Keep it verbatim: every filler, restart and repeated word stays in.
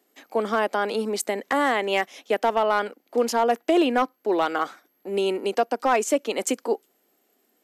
kun haetaan ihmisten ääniä ja tavallaan kun sä olet pelinappulana, niin, niin totta kai sekin, että sit kun